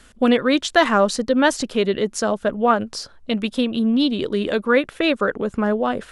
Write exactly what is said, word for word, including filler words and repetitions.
When it reached the house, it domesticated itself at once, and became immediately a great favorite with my wife.